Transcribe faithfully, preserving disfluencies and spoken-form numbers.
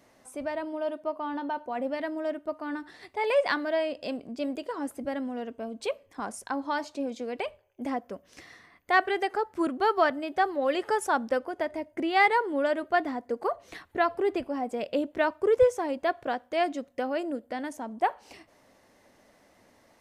हसिबार मूल रूप कौन बा पढ़िबार मूल रूप कौन ताले आमर जेमती कि हसिबार मूल रूप होची हस आ हस टी होची गोटे धातु। तापर देख पूर्व वर्णित मौलिक शब्द को तथा क्रियार मूल रूप धातु को प्रकृति कहा जाए। एही प्रकृति सहित प्रत्यय युक्त होई नूतन शब्द